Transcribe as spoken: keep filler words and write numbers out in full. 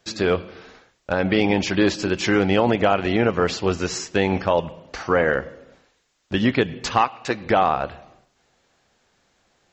to and being introduced to the true and the only God of the universe was this thing called prayer. That you could talk to God